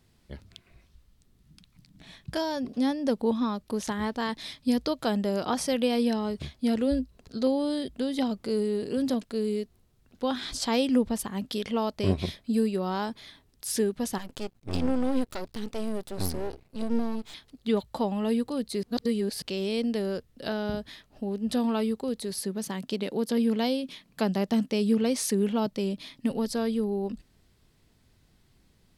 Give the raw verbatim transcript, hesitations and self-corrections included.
Ke nyan de ku ha ku sa ta ya to kan de Australia ya yaรู้รู้รู้จักคือรู้จักคือว่าใช้รู้ภาษาอังกฤษรอแต่อยู่อยู่ว่าสื่อภาษาอังกฤษอีนู้นู้อยู่กับตั้งแต่อยู่จุดสื่ออยู่มองอยู่ของเราอยู่ก็จุดก็อยู่สแกนเดอเอ่อหูจงเราอยู่ก็จุดสื่อภาษาอังกฤษเดี๋ยวว่าจะอยู่ไล่กันแต่ตั้งแต่อยู่ไล่สื่อรอแต่เนี่ยว่าจะอยู่